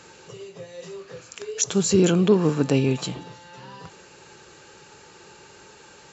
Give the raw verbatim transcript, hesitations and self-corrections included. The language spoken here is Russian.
что за ерунду вы выдаете